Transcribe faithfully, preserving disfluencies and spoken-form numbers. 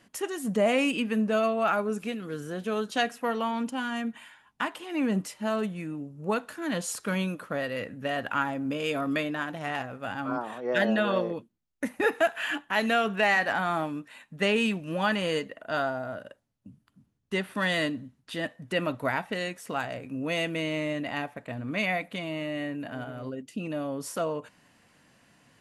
To this day, even though I was getting residual checks for a long time, I can't even tell you what kind of screen credit that I may or may not have. Um, Wow, I yeah, right. know, I know that um, they wanted uh, different ge- demographics like women, African American, uh, hmm Latinos. So